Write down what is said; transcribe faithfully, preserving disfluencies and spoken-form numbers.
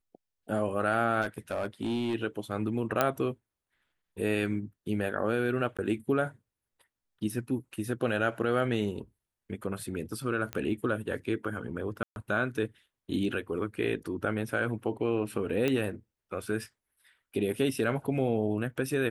Ahora que estaba aquí reposándome un rato em, y me acabo de ver una película, quise, pu- quise poner a prueba mi, mi conocimiento sobre las películas, ya que pues a mí me gustan bastante y recuerdo que tú también sabes un poco sobre ellas. Entonces quería que hiciéramos como una especie de